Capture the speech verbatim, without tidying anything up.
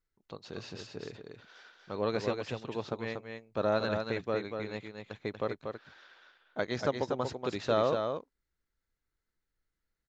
Entonces, este, me acuerdo que hacía muchos trucos también para en el skatepark, aquí en el en el skatepark. Aquí está un poco más autorizado,